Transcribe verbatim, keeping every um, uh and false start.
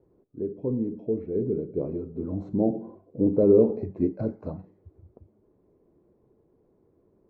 Les premiers projets de la période de lancement ont alors été atteints.